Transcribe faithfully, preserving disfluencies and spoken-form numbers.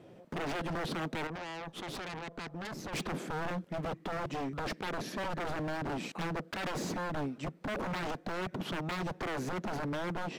Projeto de moção interanual só será votado nessa sexta-feira, em virtude dos pareceres das emendas ainda carecerem de pouco mais de tempo, são mais de trezentas emendas,